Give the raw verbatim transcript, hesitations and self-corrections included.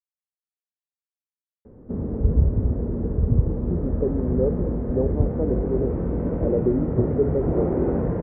Issu d'une famille noble, il emprunta à l'abbaye de Colmar.